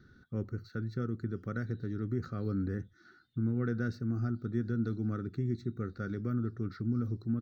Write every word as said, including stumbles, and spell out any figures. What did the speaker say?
او په اقتصادي چارو کې د پراخې تجربې خاوند دی. نوموړی داسې مهال په دې دنده ګمارل کېږي چې پر طالبانو د ټول شموله حکومت